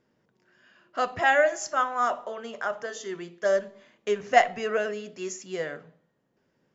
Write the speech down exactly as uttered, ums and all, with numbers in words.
Her parents found out only after she returned in February this year.